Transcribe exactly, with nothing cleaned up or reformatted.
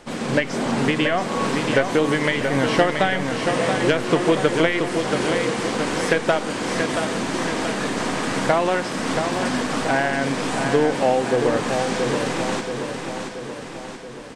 next video that will be made in a short time, just to put the plate, set up colors and do all the work.